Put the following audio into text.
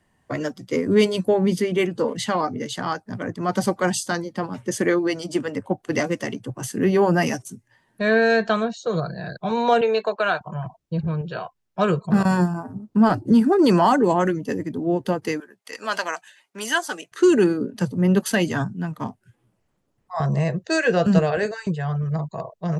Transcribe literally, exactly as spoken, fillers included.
ぱいになってて、上にこう水入れるとシャワーみたいにシャーって流れて、またそこから下に溜まって、それを上に自分でコップであげたりとかするようなやつ。へえ、楽しそうだね。あんまり見かけないかな。日本じゃ。あるかうな。ん。まあ、日本にもあるはあるみたいだけど、ウォーターテーブルって。まあだから、水遊び、プールだとめんどくさいじゃん。なんか、まあね、プールだっうん。たらあれがいいんじゃん。あの、なんか、あの、